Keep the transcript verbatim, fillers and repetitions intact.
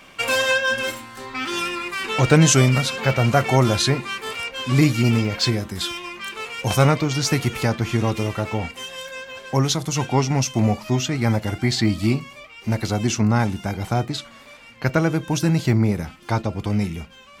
Όταν η ζωή μας καταντά κόλαση, λίγη είναι η αξία της. Ο θάνατος δεν στέκει πια το χειρότερο κακό. Όλος αυτός ο κόσμος που μοχθούσε για να καρπίσει η γη, να καζαντήσουν άλλοι τα αγαθά της, κατάλαβε πως δεν είχε μοίρα κάτω από τον ήλιο.